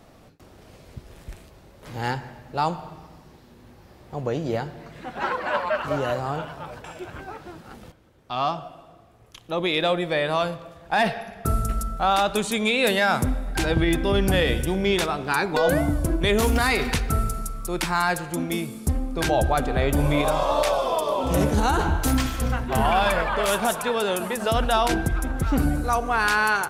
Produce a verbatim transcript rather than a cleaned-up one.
Hả? Long? Ông bị gì vậy? Đi về thôi. Ờ đâu bị đâu, đi về thôi. Ê à, tôi suy nghĩ rồi nha. Tại vì tôi nể Yumi là bạn gái của ông, nên hôm nay tôi tha cho Yumi. Tôi bỏ qua chuyện này cho Yumi đó. Thiệt hả? Rồi, tôi nói thật chứ bao giờ biết giỡn đâu. Long à,